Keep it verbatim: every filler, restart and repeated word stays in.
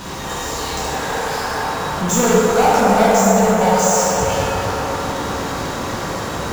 Джой, как играть в Sberbox?